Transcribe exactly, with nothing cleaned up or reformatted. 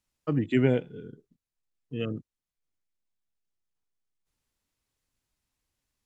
Tabii ki ve e, yani